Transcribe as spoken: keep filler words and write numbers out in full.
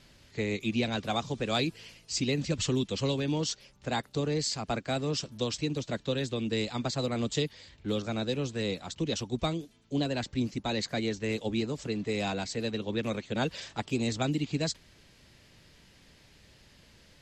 que irían al trabajo, pero hay silencio absoluto. Solo vemos tractores aparcados, doscientos tractores, donde han pasado la noche los ganaderos de Asturias. Ocupan una de las principales calles de Oviedo, frente a la sede del gobierno regional, a quienes van dirigidas